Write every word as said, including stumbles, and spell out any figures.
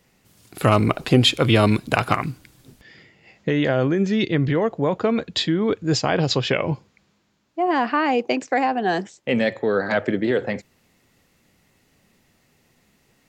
from pinch of yum dot com. Hey, uh, Lindsay and Bjork, welcome to the Side Hustle Show. Yeah, hi. Thanks for having us. Hey, Nick. We're happy to be here. Thanks.